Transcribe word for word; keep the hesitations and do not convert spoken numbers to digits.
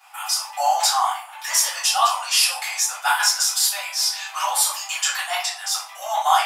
of all time. This image not only showcased the vastness of space, but also the interconnectedness of all life.